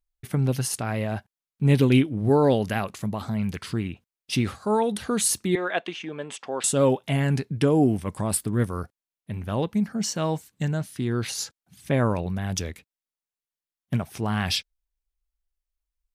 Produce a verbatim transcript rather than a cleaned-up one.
from the Vastaya, Nidalee whirled out from behind the tree. She hurled her spear at the human's torso and dove across the river, enveloping herself in a fierce, feral magic. In a flash,